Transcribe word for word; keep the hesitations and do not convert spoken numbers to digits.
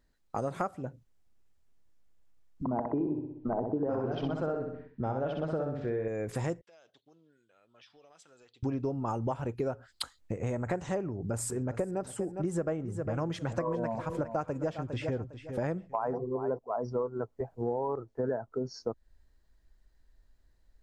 على الحفلة. ما اكيد ما اكيد ما أوي. عملهاش مثلا ما عملهاش مثلا في في حتة تكون مشهورة مثلا زي تيبولي دوم على البحر كده. هي هي مكان حلو، بس المكان نفسه ليه زباينه، يعني هو مش محتاج منك اه الحفلة بتاعتك دي عشان تشهر. فاهم؟ وعايز اقول لك وعايز اقول لك في حوار طلع قصه